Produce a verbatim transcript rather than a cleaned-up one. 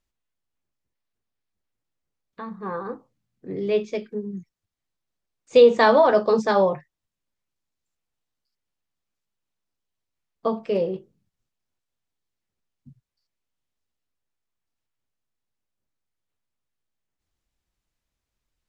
Ajá. Leche con- sin sabor o con sabor. Ok.